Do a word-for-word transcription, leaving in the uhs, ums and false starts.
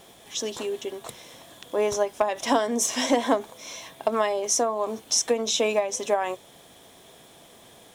actually huge and weighs like five tons um, of my, so I'm just going to show you guys the drawing.